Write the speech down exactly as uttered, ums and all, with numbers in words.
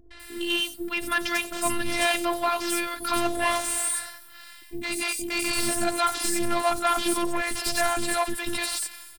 Eat with my drink on the table whilst we were coughing. Dig, dig, dig, and I'm, you know, I'm not sure where to start it off because